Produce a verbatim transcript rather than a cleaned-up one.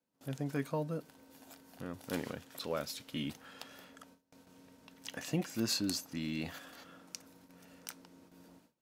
I think they called it. Well, anyway, it's elasticy. I think this is the